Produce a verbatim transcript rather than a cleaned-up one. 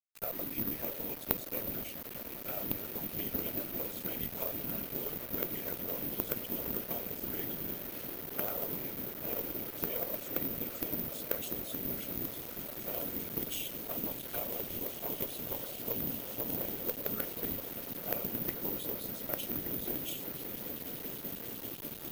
family, we have also established um, a complete Red Ready Parliament board where we have almost two hundred partners regularly. Um, um, they are offering different special solutions um, which are not covered out of the box from, from Mangrove directly um, because of the special usage.